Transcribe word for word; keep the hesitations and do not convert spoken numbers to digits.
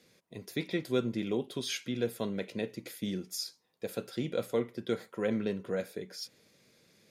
Entwickelt wurden die Lotus-Spiele von Magnetic Fields, der Vertrieb erfolgte durch Gremlin Graphics.